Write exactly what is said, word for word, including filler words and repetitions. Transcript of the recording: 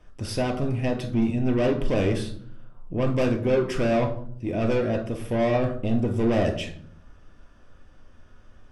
The sapling had to be in the right place, one by the goat trail, the other at the far end of the ledge.